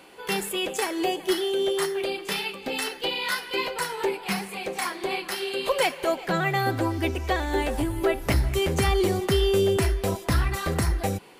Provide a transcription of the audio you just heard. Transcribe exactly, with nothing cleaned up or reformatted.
कैसे चलेगी कैसे चलेगी मैं तो काना घूंघट काढ़ मटक चलूंगी